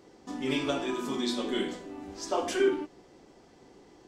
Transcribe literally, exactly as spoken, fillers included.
In England, the food is not good. It's not true.